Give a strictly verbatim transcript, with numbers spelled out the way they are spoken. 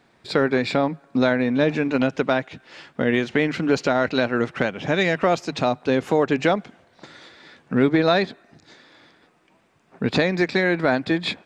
Sir Deschamps, Larnain legend, and at the back, where he has been from the start, Letter of Credit. Heading across the top, they have four to jump. Ruby Light retains a clear advantage.